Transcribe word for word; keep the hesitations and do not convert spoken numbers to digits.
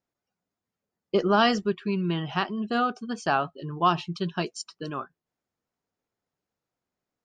It lies between Manhattanville to the south and Washington Heights to the north.